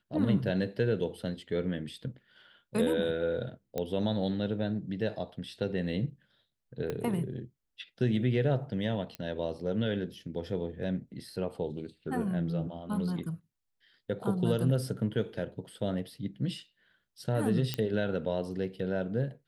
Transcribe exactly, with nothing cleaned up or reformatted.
Ama Hmm, internette de doksan hiç görmemiştim. öyle mi? Ee, o zaman onları ben bir de altmışta deneyim. Ee, Evet. çıktığı gibi geri attım ya makineye bazılarını, öyle düşün. Boşa boş, hem israf oldu bir sürü hem Hmm, zamanımız gitti. anladım. Ya kokularında Anladım. sıkıntı yok. Ter kokusu falan hepsi gitmiş. Sadece Hmm, şeylerde, bazı lekelerde